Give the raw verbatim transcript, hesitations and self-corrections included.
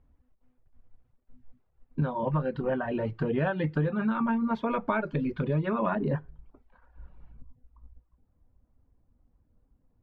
No, para que tú veas, la, la historia, la historia no es nada más en una sola parte, la historia lleva varias.